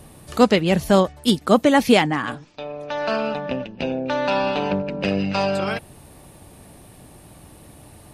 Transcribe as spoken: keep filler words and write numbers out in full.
COPE Bierzo y COPE Laciana.